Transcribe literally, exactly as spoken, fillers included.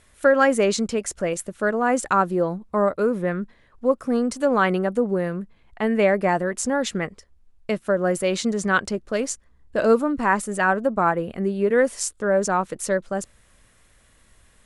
Fertilization takes place. The fertilized ovule, or ovum, will cling to the lining of the womb and there gather its nourishment. If fertilization does not take place, the ovum passes out of the body and the uterus throws off its surplus